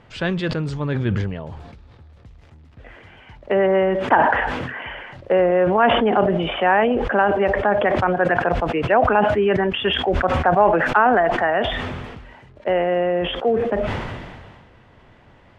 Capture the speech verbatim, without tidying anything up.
Wszędzie ten dzwonek wybrzmiał. Yy, tak. Yy, właśnie od dzisiaj, klas, jak, tak jak pan redaktor powiedział, klasy jeden trzy szkół podstawowych, ale też yy, szkół specjalnych